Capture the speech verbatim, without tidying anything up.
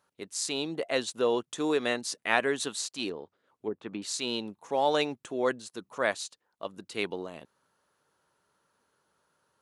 It seemed as though two immense adders of steel were to be seen crawling towards the crest of the tableland.